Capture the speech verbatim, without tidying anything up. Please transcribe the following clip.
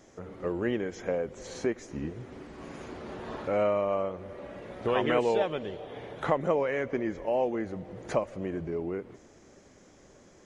Arenas had sixty. Uh, Do I hear seventy? Carmelo Anthony is always tough for me to deal with.